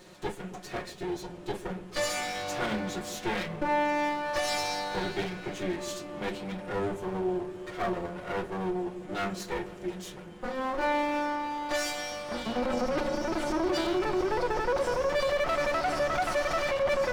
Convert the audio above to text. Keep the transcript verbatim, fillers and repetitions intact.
different textures and different tones of string that are being produced, making an overall colour and overall landscape of the instrument.